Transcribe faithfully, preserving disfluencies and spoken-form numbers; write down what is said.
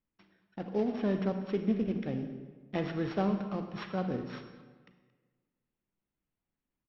have also dropped significantly as a result of the scrubbers.